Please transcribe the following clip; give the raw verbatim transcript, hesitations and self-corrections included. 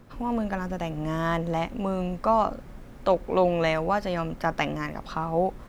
เพราะว่ามึงกำลังจะแต่งงานและมึงก็ตกลงแล้วว่าจะยอมจะแต่งงานกับเขา